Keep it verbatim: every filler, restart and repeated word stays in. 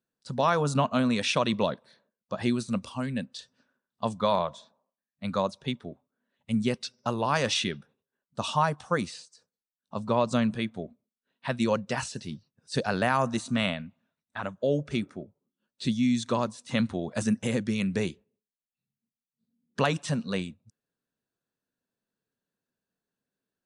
Tobiah was not only a shoddy bloke, but he was an opponent of God and God's people. And yet Eliashib, the high priest of God's own people, had the audacity to allow this man, out of all people, to use God's temple as an Airbnb. Blatantly